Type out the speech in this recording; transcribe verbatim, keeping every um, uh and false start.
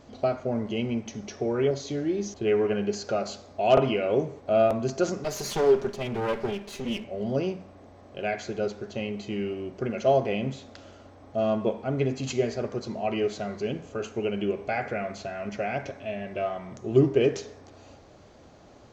Platform Gaming tutorial series. Today we're going to discuss audio. Um, this doesn't necessarily pertain directly to two D only. It actually does pertain to pretty much all games. Um, but I'm going to teach you guys how to put some audio sounds in. First we're going to do a background soundtrack and um, loop it.